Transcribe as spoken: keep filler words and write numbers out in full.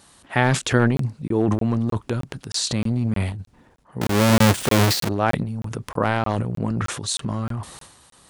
Half turning, the old woman looked up at the standing man, her warm face lightening with a proud and wonderful smile.